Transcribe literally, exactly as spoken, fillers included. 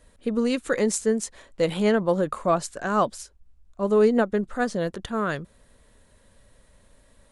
He believed, for instance, that Hannibal had crossed the Alps, although he had not been present at the time.